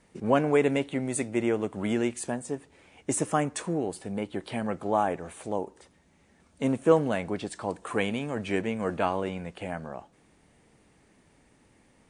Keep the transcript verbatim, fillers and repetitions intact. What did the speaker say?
One way to make your music video look really expensive is to find tools to make your camera glide or float. In film language, it's called craning or jibbing or dollying the camera.